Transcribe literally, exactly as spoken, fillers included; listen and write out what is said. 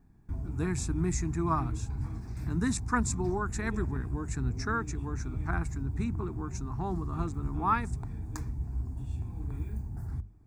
their submission to us. And this principle works everywhere. It works in the church, it works with the pastor and the people, it works in the home with the husband and wife.